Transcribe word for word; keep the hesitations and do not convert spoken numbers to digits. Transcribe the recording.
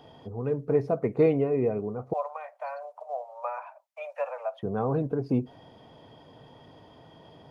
es una empresa pequeña y de alguna forma están como más interrelacionados entre sí.